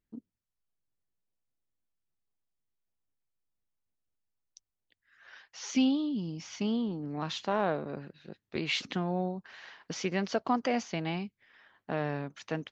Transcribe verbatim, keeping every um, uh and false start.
Sim, sim, lá está. Isto, acidentes acontecem, né? Ah, portanto,